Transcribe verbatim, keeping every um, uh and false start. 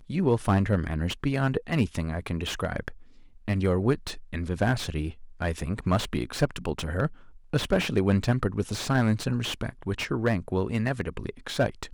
You will find her manners beyond anything I can describe, and your wit and vivacity, I think, must be acceptable to her, especially when tempered with the silence and respect which her rank will inevitably excite.